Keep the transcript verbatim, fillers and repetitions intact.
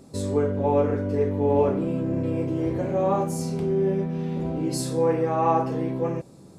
Sue porte con inni di grazie, i suoi atri con